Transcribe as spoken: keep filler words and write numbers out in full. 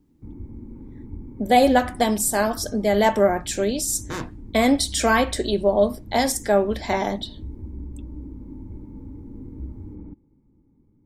They locked themselves in their laboratories and tried to evolve as Gold had.